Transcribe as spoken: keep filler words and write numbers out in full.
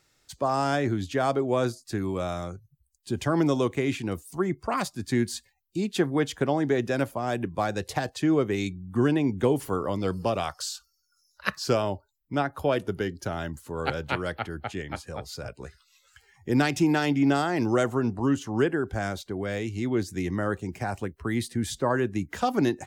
spy whose job it was to uh, determine the location of three prostitutes, each of which could only be identified by the tattoo of a grinning gopher on their buttocks. So not quite the big time for uh, director James Hill, sadly. In nineteen ninety-nine, Reverend Bruce Ritter passed away. He was the American Catholic priest who started the Covenant